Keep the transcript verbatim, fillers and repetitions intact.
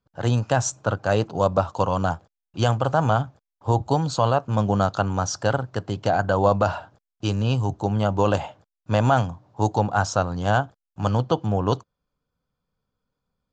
ringkas terkait wabah corona. Yang pertama, hukum sholat menggunakan masker ketika ada wabah. Ini hukumnya boleh. Memang hukum asalnya menutup mulut